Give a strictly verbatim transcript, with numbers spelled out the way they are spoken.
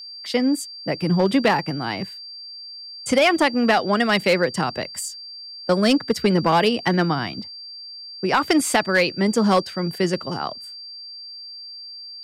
actions that can hold you back in life. Today, I'm talking about one of my favorite topics, the link between the body and the mind. We often separate mental health from physical health.